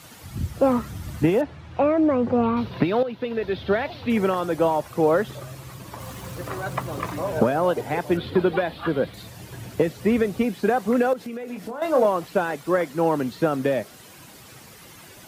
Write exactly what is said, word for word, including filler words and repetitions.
Yeah. Do you? And my dad. The only thing that distracts Stephen on the golf course, well, it happens to the best of us. If Stephen keeps it up, who knows, he may be playing alongside Greg Norman someday.